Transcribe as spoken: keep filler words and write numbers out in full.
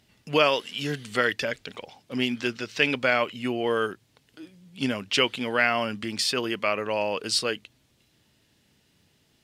Well, you're very technical. I mean, the the thing about your, you know, joking around and being silly about it all is like,